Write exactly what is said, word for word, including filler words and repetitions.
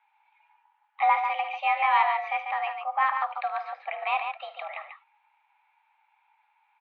La selección de baloncesto de Cuba obtuvo su primer título.